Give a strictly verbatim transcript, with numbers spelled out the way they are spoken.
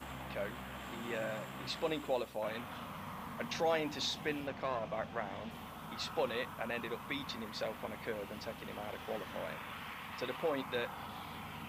Joe, he, uh, he spun in qualifying, and trying to spin the car back round, he spun it and ended up beating himself on a curb and taking him out of qualifying, to the point that